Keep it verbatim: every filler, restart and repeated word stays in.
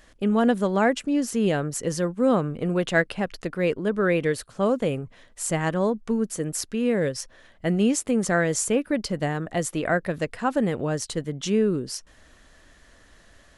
In one of the large museums is a room in which are kept the great liberators' clothing, saddle, boots, and spears, and these things are as sacred to them as the Ark of the Covenant was to the Jews.